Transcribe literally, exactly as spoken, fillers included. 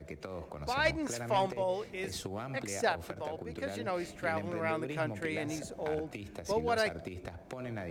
Biden's fumble is acceptable because, you know, he's traveling around the country and he's old. But what I